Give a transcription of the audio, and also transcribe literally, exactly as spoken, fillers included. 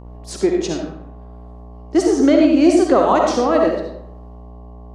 scripture. This is many years ago. I tried it.